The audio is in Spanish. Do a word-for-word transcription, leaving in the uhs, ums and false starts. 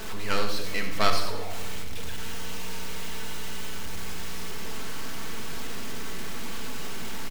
refugiados en Pasco.